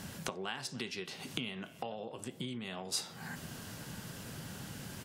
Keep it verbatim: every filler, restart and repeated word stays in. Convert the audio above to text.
the last digit in all of the emails